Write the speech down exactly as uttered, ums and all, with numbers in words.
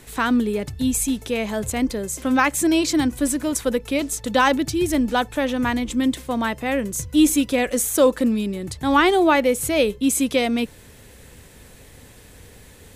family at E C Care Health Centers. From vaccination and physicals for the kids to diabetes and blood pressure management for my parents. E C Care is so convenient. Now I know why they say E C Care makes